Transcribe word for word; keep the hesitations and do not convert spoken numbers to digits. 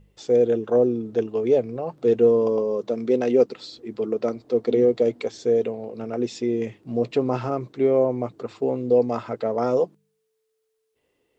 ser el rol del gobierno, pero también hay otros, y por lo tanto creo que hay que hacer un análisis mucho más amplio, más profundo, más acabado,